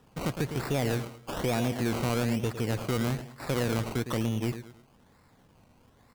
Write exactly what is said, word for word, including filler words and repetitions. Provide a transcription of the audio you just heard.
Estos oficiales se han utilizado en investigaciones sobre los protolingues.